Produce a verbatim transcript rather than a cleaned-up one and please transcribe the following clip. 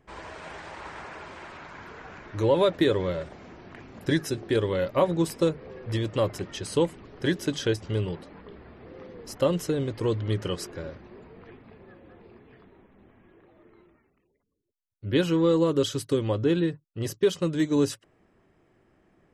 Глава первая. тридцать первое августа, девятнадцать часов тридцать шесть минут. Станция метро Дмитровская. Бежевая «Лада» шестой модели неспешно двигалась в